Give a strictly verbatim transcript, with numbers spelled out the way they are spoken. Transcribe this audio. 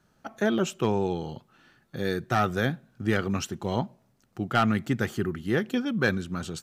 Έλα στο ε, τάδε διαγνωστικό που κάνω εκεί τα χειρουργεία και δεν μπαίνεις μέσα